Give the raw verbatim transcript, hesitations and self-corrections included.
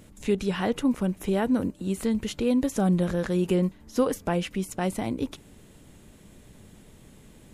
Für die Haltung von Pferden und Eseln bestehen besondere Regeln. So ist beispielsweise ein